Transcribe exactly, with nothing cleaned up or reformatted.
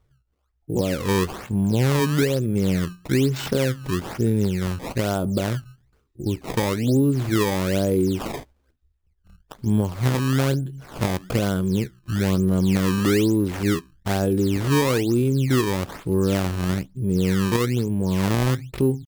wa elfu moja mia tisa tisini na saba, uchaguzi wa rais, Mohammad Khatami mwanamageuzi alizua wimbi la furaha miongoni mwa watu